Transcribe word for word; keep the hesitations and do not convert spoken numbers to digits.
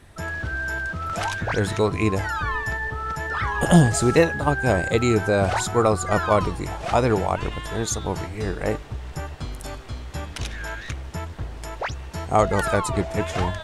There's Gold Ada. So we didn't knock uh, any of the Squirtles up onto the other water, but there's some over here, right? I don't know if that's a good picture.